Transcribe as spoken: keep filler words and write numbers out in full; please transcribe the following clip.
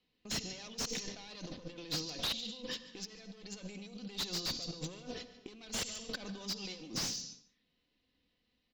Cinelo, secretária do Poder Legislativo, e os vereadores Adenildo de Jesus Padovan e Marcelo Cardoso Lemos.